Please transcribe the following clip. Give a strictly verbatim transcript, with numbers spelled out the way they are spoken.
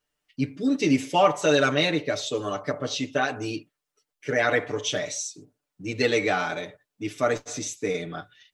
I punti di forza dell'America sono la capacità di creare processi, di delegare, di fare sistema,